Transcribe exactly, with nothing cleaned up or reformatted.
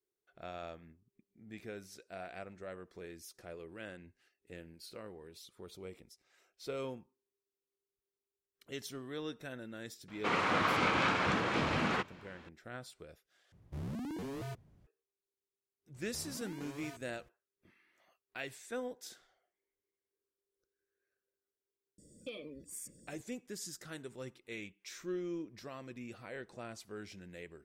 Um, because uh, Adam Driver plays Kylo Ren in Star Wars Force Awakens. So it's really kind of nice to be able to compare and contrast with. This is a movie that I felt... I think this is kind of like a true dramedy, higher class version of Neighbors.